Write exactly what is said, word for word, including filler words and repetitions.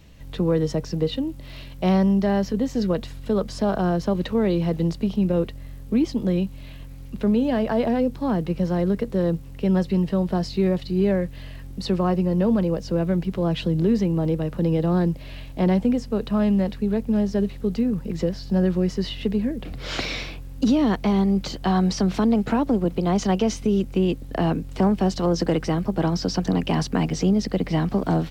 toward this exhibition. And uh, so this is what Philip Sa- uh, Salvatore had been speaking about recently. For me, I, I, I applaud, because I look at the Gay and Lesbian Film Fest year after year, surviving on no money whatsoever, and people actually losing money by putting it on. And I think it's about time that we recognize that other people do exist and other voices should be heard. Yeah, and um, some funding probably would be nice. And I guess the, the um, film festival is a good example, but also something like Gasp Magazine is a good example of